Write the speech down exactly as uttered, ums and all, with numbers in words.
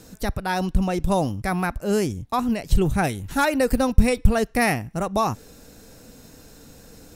จับดามทำไมพงกำมับเอ้ยอ๋อเนี่ยฉลุให้ให้ในขนมเพจเพลย์แก่ระบอบ